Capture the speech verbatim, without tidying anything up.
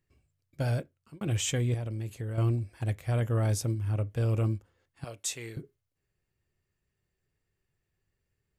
but I'm going to show you how to make your own, how to categorize them, how to build them, how to